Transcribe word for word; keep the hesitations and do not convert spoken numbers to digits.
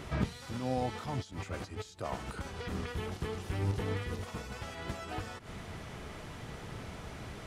nor concentrated stock.